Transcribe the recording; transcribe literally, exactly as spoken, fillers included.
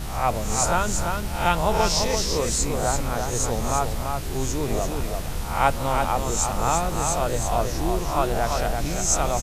افغانستان تنها با شش کرسی در مجلس امت حضور یابد. عدنان عبدالصمد، صالح آجور، خالد اشرفی، صلاح